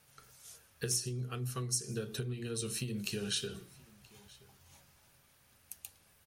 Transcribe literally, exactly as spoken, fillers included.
Es hing anfangs in der Tönninger Sophienkirche.